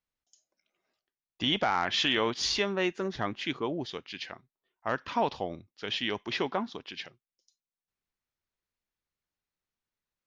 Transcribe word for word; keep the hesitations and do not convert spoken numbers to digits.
底把是由纤维增强聚合物所制成，而套筒则是由不锈钢所制成。